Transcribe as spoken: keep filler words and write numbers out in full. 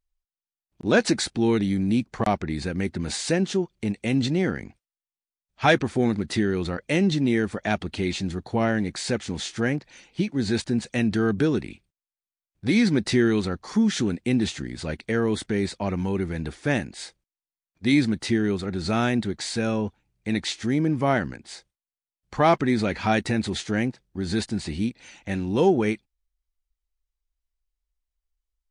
Let's explore the unique properties that make them essential in engineering. High-performance materials are engineered for applications requiring exceptional strength, heat resistance, and durability. These materials are crucial in industries like aerospace, automotive, and defense. These materials are designed to excel in extreme environments. Properties like high tensile strength, resistance to heat, and low weight